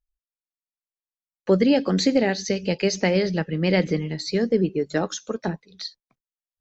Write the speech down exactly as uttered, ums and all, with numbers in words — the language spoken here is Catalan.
Podria considerar-se que aquesta és la primera generació de videojocs portàtils.